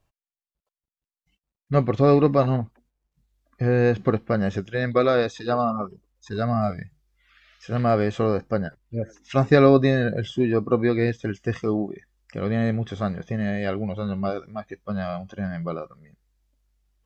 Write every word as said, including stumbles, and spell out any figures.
No, por toda Europa no. Es por España. Ese tren en bala eh, se llama AVE. Se llama AVE. Se llama AVE solo de España. Francia luego tiene el suyo propio que es el T G V, que lo tiene muchos años. Tiene algunos años más, más que España un tren en bala también.